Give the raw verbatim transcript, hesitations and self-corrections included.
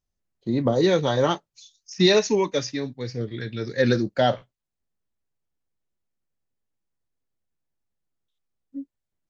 Sí, vaya, o sea, era, sí era su vocación, pues, el, el- el educar.